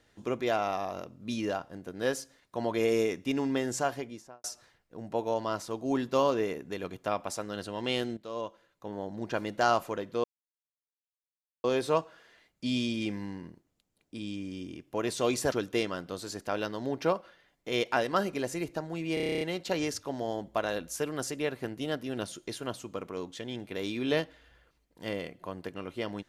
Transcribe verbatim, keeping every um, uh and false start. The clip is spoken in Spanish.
su propia vida, ¿entendés? Como que tiene un mensaje quizás un poco más oculto de, de lo que estaba pasando en ese momento, como mucha metáfora y todo, todo eso, y, y por eso hoy se ha hecho el tema, entonces se está hablando mucho. Eh, además de que la serie está muy bien hecha y es como, para ser una serie argentina, tiene una, es una superproducción increíble, eh, con tecnología muy...